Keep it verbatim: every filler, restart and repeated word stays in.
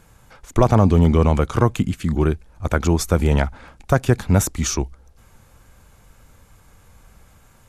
Wplatano do niego nowe kroki i figury, a także ustawienia, tak jak na spiszu.